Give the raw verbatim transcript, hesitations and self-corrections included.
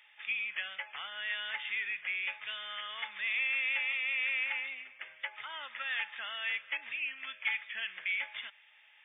हीरा आया शिरडी गांव में, आ बैठा एक नीम की ठंडी छांव।